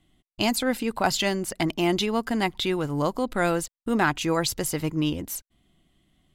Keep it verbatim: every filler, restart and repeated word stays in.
Answer a few questions, and Angie will connect you with local pros who match your specific needs.